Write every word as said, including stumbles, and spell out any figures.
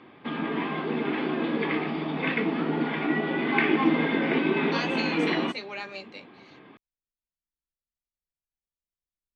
Ah, sí, sí, seguramente.